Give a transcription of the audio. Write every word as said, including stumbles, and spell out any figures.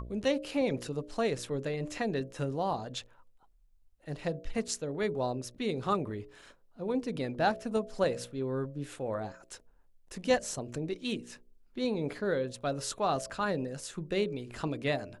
When they came to the place where they intended to lodge and had pitched their wigwams, being hungry, I went again back to the place we were before at, to get something to eat, being encouraged by the squaw's kindness, who bade me come again.